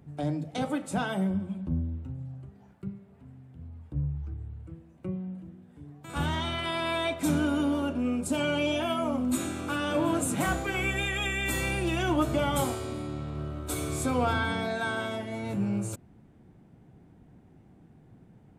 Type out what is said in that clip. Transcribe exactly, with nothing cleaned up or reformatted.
And every time I couldn't tell you I was happy you were gone, so I lied and